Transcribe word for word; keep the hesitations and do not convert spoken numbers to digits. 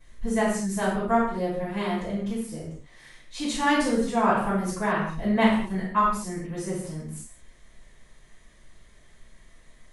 possessed himself abruptly of her hand and kissed it. She tried to withdraw it from his grasp and met with an obstinate resistance.